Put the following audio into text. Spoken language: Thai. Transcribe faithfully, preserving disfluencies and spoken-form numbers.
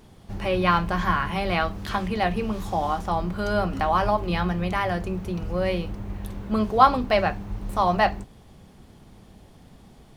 พยายามจะหาให้แล้วครั้งที่แล้วที่มึงขอซ้อมเพิ่มแต่ว่ารอบนี้มันไม่ได้แล้วจริงๆเว้ยมึงกูว่ามึงไปแบบซ้อมแบบ